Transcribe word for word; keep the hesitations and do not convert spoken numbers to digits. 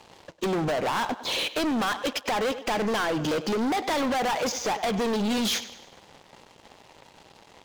il-weraq, imma iktar iktar ngħidlek li meta l-weraq issa qegħdin jix